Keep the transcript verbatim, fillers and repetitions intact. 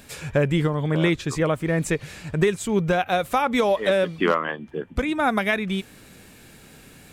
eh, dicono come certo. Lecce sia la Firenze del Sud. Eh, Fabio, eh, effettivamente. Prima magari di